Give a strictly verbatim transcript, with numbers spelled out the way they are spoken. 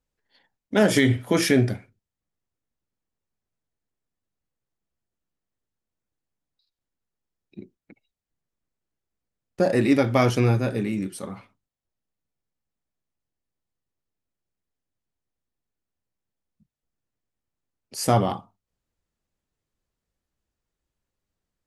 ماشي، خش انت. تقل ايدك بقى عشان انا هتقل ايدي بصراحة. سبعة.